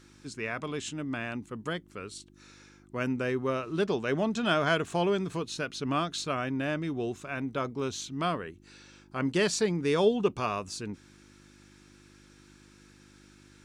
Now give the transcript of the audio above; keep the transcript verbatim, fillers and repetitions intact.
is the abolition of man for breakfast when they were little. They want to know how to follow in the footsteps of Mark Stein, Naomi Wolf and Douglas Murray. I'm guessing the older paths in